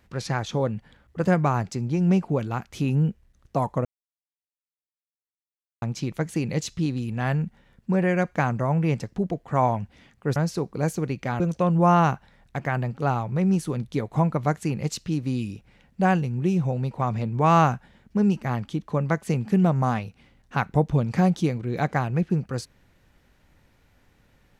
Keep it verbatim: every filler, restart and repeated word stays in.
ประชาชนรัฐบาลจึงยิ่งไม่ควรละทิ้งต่อกรณีหลังฉีดวัคซีน เอช พี วี นั้นเมื่อได้รับการร้องเรียนจากผู้ปกครองกระทรวงสาธารณสุขและสวัสดิการเบื้องต้นว่าอาการดังกล่าวไม่มีส่วนเกี่ยวข้องกับวัคซีน เอช พี วี ด้านหลิงรี่หงมีความเห็นว่าเมื่อมีการคิดค้นวัคซีนขึ้นมาใหม่หากพบผลข้างเคียงหรืออาการไม่พึงประสงค์